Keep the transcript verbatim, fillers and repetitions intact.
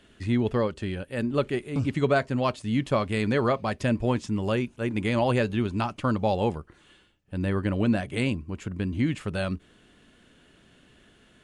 He will throw it to you. And look, if you go back and watch the Utah game, they were up by ten points in the late late in the game. All he had to do was not turn the ball over, and they were going to win that game, which would have been huge for them.